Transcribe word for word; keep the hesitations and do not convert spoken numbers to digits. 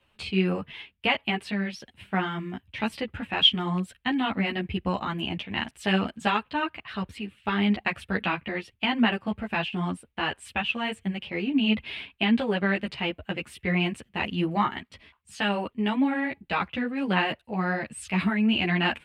to get answers from trusted professionals and not random people on the internet. So ZocDoc helps you find expert doctors and medical professionals that specialize in the care you need and deliver the type of experience that you want. So no more doctor roulette or scouring the internet